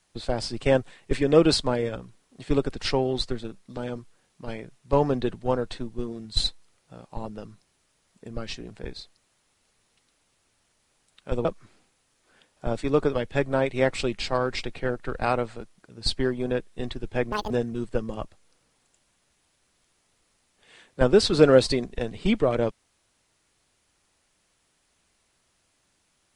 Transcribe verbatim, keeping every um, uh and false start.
as fast as he can. If you'll notice my, um, if you look at the trolls, there's a my um, my bowman did one or two wounds uh, on them in my shooting phase. Otherwise, uh, if you look at my Peg Knight, he actually charged a character out of a, the spear unit into the Peg Knight and then moved them up. Now this was interesting, and he brought up